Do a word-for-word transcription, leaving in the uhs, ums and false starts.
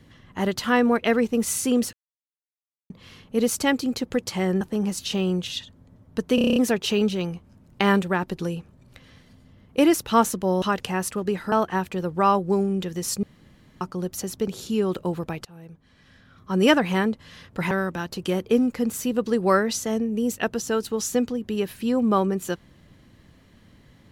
At a time where everything seems, it is tempting to pretend nothing has changed. But things are changing, and rapidly. It is possible the podcast will be heard after the raw wound of this new apocalypse has been healed over by time. On the other hand, perhaps we're about to get inconceivably worse, and these episodes will simply be a few moments of